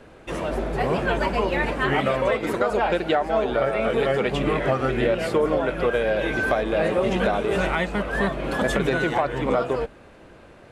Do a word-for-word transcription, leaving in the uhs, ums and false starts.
In questo caso perdiamo il, il lettore C D, quindi è solo un lettore di file digitali. È presente infatti una doppia